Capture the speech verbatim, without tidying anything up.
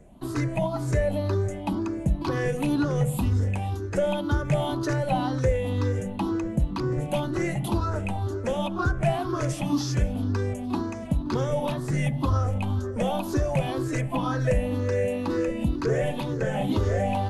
Si posele, perilosi, dans la manche à l'aller. Tandis toi, mon papa me chouche. Mon voici pas, mon c'est voici pas les.